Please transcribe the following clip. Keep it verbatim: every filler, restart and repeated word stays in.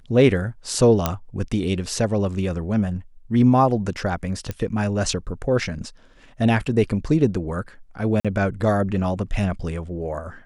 Later, Sola, with the aid of several of the other women, remodeled the trappings to fit my lesser proportions, and after they completed the work, I went about garbed in all the panoply of war.